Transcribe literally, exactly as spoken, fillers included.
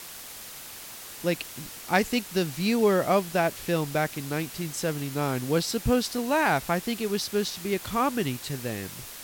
like, I think the viewer of that film back in nineteen seventy-nine was supposed to laugh. I think it was supposed to be a comedy to them.